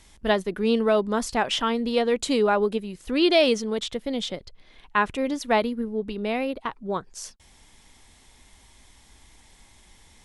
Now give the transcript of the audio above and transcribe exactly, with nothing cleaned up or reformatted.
But as the green robe must outshine the other two, I will give you three days in which to finish it. After it is ready, we will be married at once."